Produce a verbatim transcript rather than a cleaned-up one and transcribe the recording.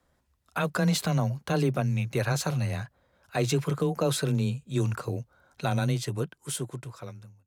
आफगानिस्तानाव तालिबाननि देरहासारनाया आइजोफोरखौ गावसोरनि इयुनखौ लानानै जोबोद उसु-खुथु खालामदोंमोन।